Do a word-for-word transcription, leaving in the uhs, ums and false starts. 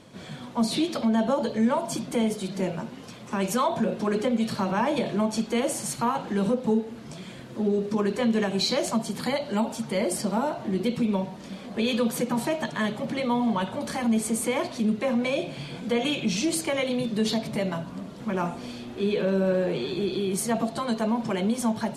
Ensuite, on aborde l'antithèse du thème. Par exemple, pour le thème du travail, l'antithèse sera le repos. Ou pour le thème de la richesse, l'antithèse sera le dépouillement. Vous voyez, donc c'est en fait un complément ou un contraire nécessaire qui nous permet d'aller jusqu'à la limite de chaque thème. Voilà. Et, euh, et, et c'est important notamment pour la mise en pratique.